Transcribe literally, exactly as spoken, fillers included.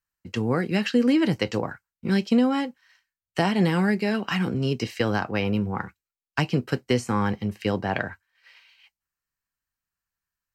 door, you actually leave it at the door. You're like, you know what? That an hour ago, I don't need to feel that way anymore. I can put this on and feel better.